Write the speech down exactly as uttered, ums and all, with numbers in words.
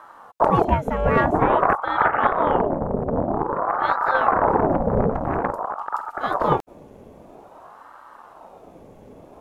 Please get somewhere else that ain't started right here. Welcome. Welcome.